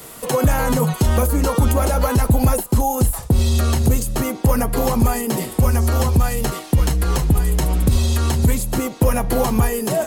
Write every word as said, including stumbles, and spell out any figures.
Konano, bafino kutwala bana kuma schools. Rich people on a poor mind, on a poor mind. Rich people on a poor mind.